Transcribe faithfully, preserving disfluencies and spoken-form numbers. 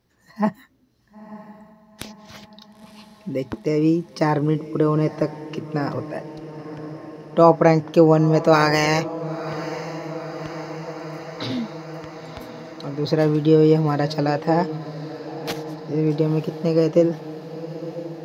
देखते अभी चार मिनट पूरे होने तक कितना होता है। टॉप रैंक के वन में तो आ गया है। और दूसरा वीडियो ये हमारा चला था, इस वीडियो में कितने गए थे?